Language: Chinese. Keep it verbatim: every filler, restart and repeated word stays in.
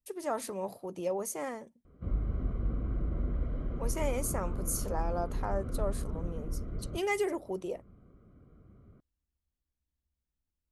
这不叫什么蝴蝶？我现在我现在也想不起来了，它叫什么名字？应该就是蝴蝶。